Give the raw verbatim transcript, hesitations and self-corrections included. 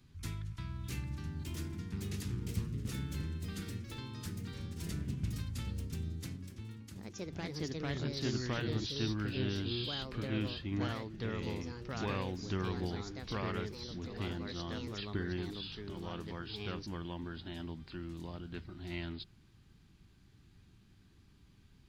I'd say the Pride Hunt Stimmers is producing well durable products with hands-on experience. A lot of our stuff, our lumber is handled through a lot of different hands.